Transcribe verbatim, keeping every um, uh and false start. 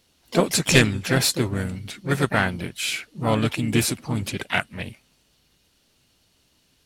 Doctor Kim dressed the wound with a bandage while looking disappointed at me.